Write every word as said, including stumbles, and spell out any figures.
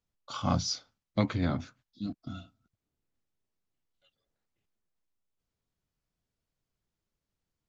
Krass. Okay, ja. Ja.